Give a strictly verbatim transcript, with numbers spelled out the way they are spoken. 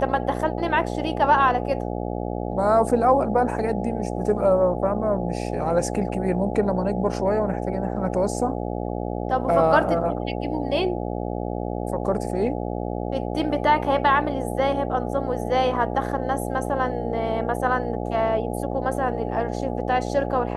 طب ما تدخلني معاك شريكة بقى على كده. ما في الاول بقى الحاجات دي مش بتبقى فاهمه، مش على سكيل كبير، ممكن لما نكبر شويه ونحتاج ان احنا نتوسع. طب وفكرت التيم آه هتجيبه منين؟ فكرت في ايه؟ في التيم بتاعك هيبقى عامل ازاي، هيبقى نظامه ازاي، هتدخل ناس مثلا مثلا ك- يمسكوا مثلا الارشيف بتاع الشركة والحاجات